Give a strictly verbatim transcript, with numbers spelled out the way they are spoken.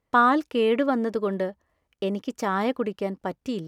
പാൽ കേടുവന്നതുകൊണ്ട് എനിക്ക് ചായ കുടിക്കാൻ പറ്റിയില്ല.